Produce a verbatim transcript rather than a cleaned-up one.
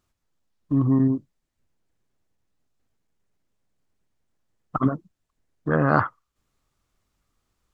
مهم. أنا ياه.